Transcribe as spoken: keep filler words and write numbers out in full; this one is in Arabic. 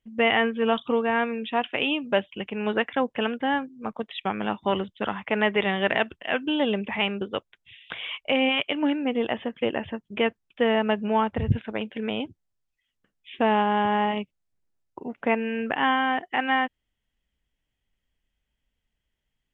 بنزل اخرج اعمل مش عارفه ايه، بس لكن المذاكره والكلام ده ما كنتش بعملها خالص بصراحه، كان نادرا غير قبل قبل الامتحان بالظبط. آه المهم للاسف للاسف جت مجموعه ثلاثة وسبعين في المية. ف وكان بقى انا